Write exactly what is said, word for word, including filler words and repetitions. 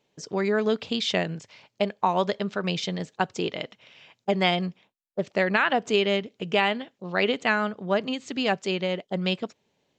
or your locations, and all the information is updated. And then if they're not updated, again, write it down, what needs to be updated, and make a